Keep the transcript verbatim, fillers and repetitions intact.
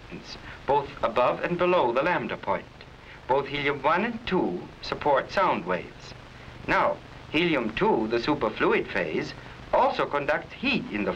both above and below the lambda point. Both helium one and two support sound waves. Now, helium two, the superfluid phase, also conducts heat in the